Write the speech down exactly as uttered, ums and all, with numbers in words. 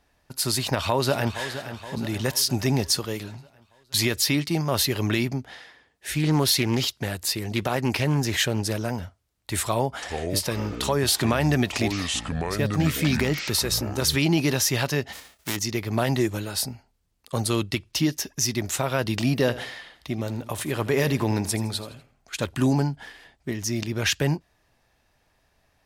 zu sich nach Hause ein, um die letzten Dinge zu regeln. Sie erzählt ihm aus ihrem Leben. Viel muss sie ihm nicht mehr erzählen. Die beiden kennen sich schon sehr lange. Die Frau ist ein treues Gemeindemitglied. Sie hat nie viel Geld besessen. Das wenige, das sie hatte, will sie der Gemeinde überlassen. Und so diktiert sie dem Pfarrer die Lieder, die man auf ihrer Beerdigungen singen soll. Statt Blumen will sie lieber spenden.